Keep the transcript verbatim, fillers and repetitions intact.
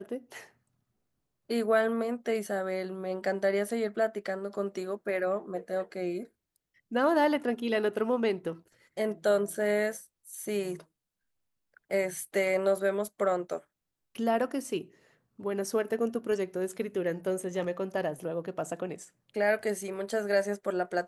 Igualmente, Isabel, me encantaría seguir platicando contigo, pero me tengo que ir. No, dale, tranquila, en otro momento. Entonces, sí, este, nos vemos pronto. Claro que sí. Buena suerte con tu proyecto de escritura, entonces ya me contarás luego qué pasa con eso. Claro que sí, muchas gracias por la plática.